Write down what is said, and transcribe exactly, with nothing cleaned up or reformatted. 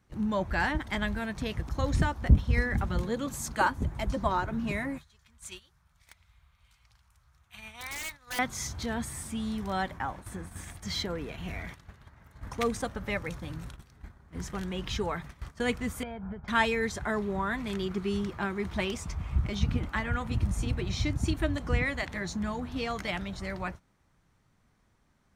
mocha, and I'm going to take a close-up here of a little scuff at the bottom here, as you can see. And let's just see what else is to show you here. Close-up of everything. I just want to make sure. So like they said, the tires are worn. They need to be uh, replaced. As you can, I don't know if you can see, but you should see from the glare that there's no hail damage there whatsoever.